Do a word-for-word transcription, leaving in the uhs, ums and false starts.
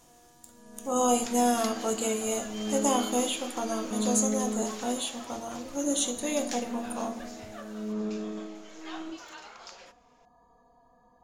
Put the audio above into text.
وای نه، با گریه. پدر خواهش میکنم اجازه نده، خواهش میکنم داداشی تو یه کاری بکن.